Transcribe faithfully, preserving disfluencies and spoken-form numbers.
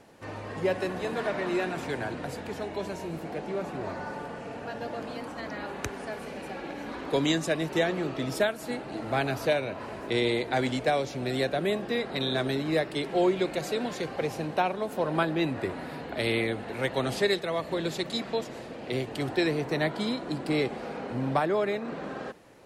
Y atendiendo a la realidad nacional. Así que son cosas significativas y buenas. ¿Cuándo comienzan a utilizarse las armas? Comienzan este año a utilizarse, van a ser eh, habilitados inmediatamente, en la medida que hoy lo que hacemos es presentarlo formalmente, eh, reconocer el trabajo de los equipos, eh, que ustedes estén aquí y que valoren